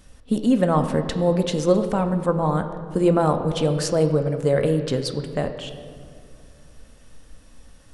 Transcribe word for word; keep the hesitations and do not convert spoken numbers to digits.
He even offered to mortgage his little farm in Vermont for the amount which young slave women of their ages would fetch.